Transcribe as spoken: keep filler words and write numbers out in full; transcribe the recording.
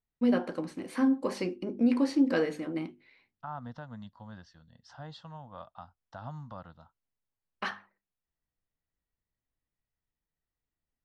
目だったかもしれない。さんこし、にこ進化ですよね。ああ、メタングにこめですよね。最初の方が、あ、ダンバルだ。あ、